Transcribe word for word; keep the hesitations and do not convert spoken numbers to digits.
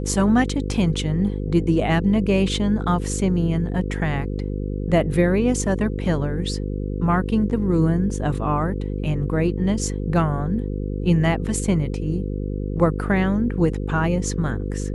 So much attention did the abnegation of Simeon attract that various other pillars, marking the ruins of art and greatness gone in that vicinity, were crowned with pious monks.